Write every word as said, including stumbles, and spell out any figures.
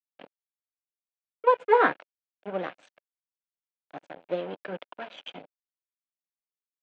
What's that? You will ask. That's a very good question.